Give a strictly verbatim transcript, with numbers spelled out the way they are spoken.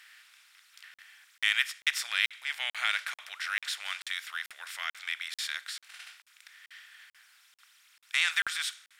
And it's it's late. We've all had a couple drinks, one, two, three, four, five, maybe six. And there's this